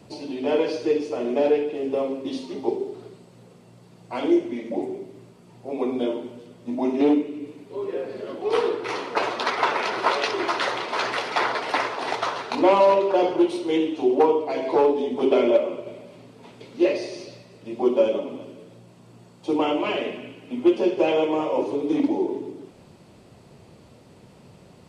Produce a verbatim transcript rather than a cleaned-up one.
The United States and United Kingdom is Igbo. And Igbo, Igbo, Igbo. Now that brings me to what I call the Igbo dilemma. Yes, the Igbo dilemma. To my mind, the greatest dilemma of Igbo